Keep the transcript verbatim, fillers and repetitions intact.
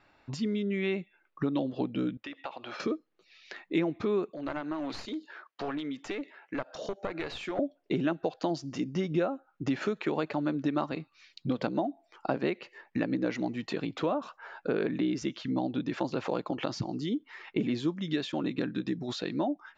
diminuer le nombre de départs de feu, et on, peut, on a la main aussi pour limiter la propagation et l'importance des dégâts des feux qui auraient quand même démarré, notamment avec l'aménagement du territoire, euh, les équipements de défense de la forêt contre l'incendie et les obligations légales de débroussaillement